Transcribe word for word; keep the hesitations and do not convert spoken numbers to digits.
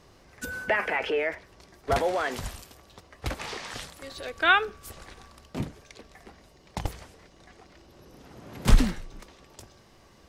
Backpack here. Level one. Here I come.